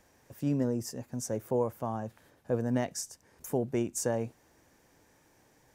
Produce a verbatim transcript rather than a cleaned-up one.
a few milliseconds, say four or five, over the next four beats, say.